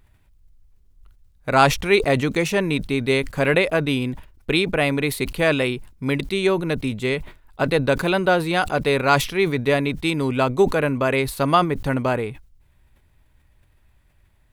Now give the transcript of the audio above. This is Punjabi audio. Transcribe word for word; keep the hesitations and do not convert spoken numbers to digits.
ਰਾਸ਼ਟਰੀ ਐਜੂਕੇਸ਼ਨ ਨੀਤੀ ਦੇ ਖਰੜੇ ਅਧੀਨ ਪ੍ਰੀ ਪ੍ਰਾਇਮਰੀ ਸਿੱਖਿਆ ਲਈ ਮਿਣਤੀਯੋਗ ਨਤੀਜੇ ਅਤੇ ਦਖਲਅੰਦਾਜ਼ੀਆਂ ਅਤੇ ਰਾਸ਼ਟਰੀ ਵਿੱਦਿਆ ਨੀਤੀ ਨੂੰ ਲਾਗੂ ਕਰਨ ਬਾਰੇ ਸਮਾਂ ਮਿੱਥਣ ਬਾਰੇ